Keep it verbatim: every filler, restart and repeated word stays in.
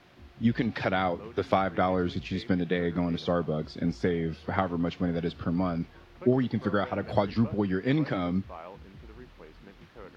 you can cut out the five dollars that you spend a day going to Starbucks and save however much money that is per month, or you can figure out how to quadruple your income